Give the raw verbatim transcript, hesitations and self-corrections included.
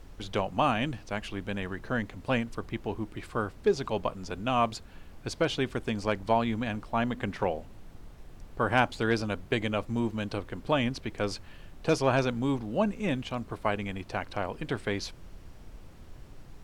don't mind. It's actually been a recurring complaint for people who prefer physical buttons and knobs, especially for things like volume and climate control. Perhaps there isn't a big enough movement of complaints because Tesla hasn't moved one inch on providing any tactile interface